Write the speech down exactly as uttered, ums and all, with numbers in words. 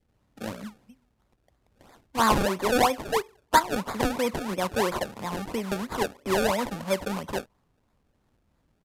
嗯，那我觉得就是当你知道说自己的过程，然后去理解别人为什么会这么做，